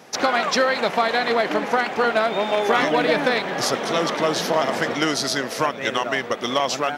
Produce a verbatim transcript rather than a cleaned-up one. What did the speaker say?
Comment during the fight anyway from Frank Bruno. Frank, what do you think? It's a close, close fight. I think Lewis is in front, you know what I mean? But the last round...